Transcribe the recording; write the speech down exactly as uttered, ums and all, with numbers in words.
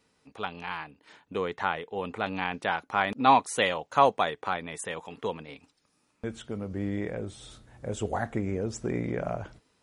พลังงานโดยถ่ายโอนพลังงานจากภายนอกเซลล์เข้าไปภายในเซลล์ของตัวมันเอง It's going to be as as wacky as the uh